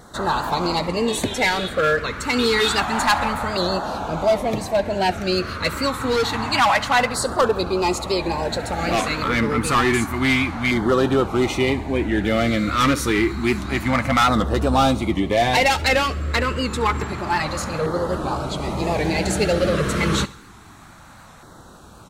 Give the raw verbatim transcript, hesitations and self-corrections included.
Enough. I mean, I've been in this town for like ten years. Nothing's happening for me. My boyfriend just fucking left me. I feel foolish, and you know, I try to be supportive. It'd be nice to be acknowledged. That's all I'm well, saying. I'm, I'm sorry nice. you didn't. We we really do appreciate what you're doing, and honestly, we if you want to come out on the picket lines, you could do that. I don't. I don't. I don't need to walk the picket line. I just need a little acknowledgement. You know what I mean? I just need a little attention.